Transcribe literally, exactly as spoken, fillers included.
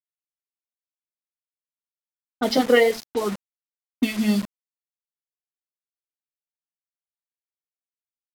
अच्छा, dress code. हुँ, हुँ।